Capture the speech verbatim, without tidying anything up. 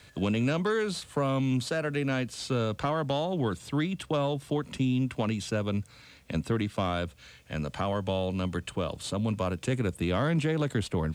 The winning numbers from Saturday night's uh, Powerball were three, twelve, fourteen, twenty-seven, and thirty-five, and the Powerball number twelve. Someone bought a ticket at the R and J Liquor Store in